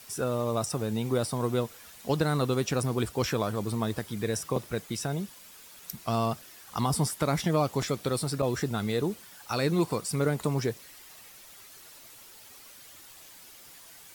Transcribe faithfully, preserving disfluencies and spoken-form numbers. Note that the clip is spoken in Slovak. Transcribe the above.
Vaso Weddingu. Ja som robil od rána do večera, sme boli v košelách, lebo sme mali taký dress code predpísaný. Uh, a mal som strašne veľa košel, ktoré som si dal ušiť na mieru, ale jednoducho smerujem k tomu, že